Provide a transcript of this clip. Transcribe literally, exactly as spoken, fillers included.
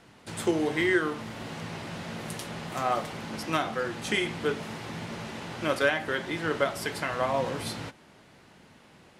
tool here. Uh, it's not very cheap, but you know, it's accurate. These are about six hundred dollars.